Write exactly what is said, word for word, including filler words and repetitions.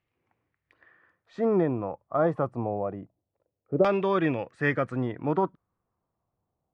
新年の挨拶も終わり、普段通りの生活に戻って